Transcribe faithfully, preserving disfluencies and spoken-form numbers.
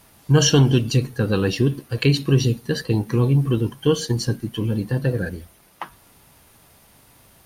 No són d'objecte de l'ajut aquells projectes que incloguin productors sense titularitat agrària.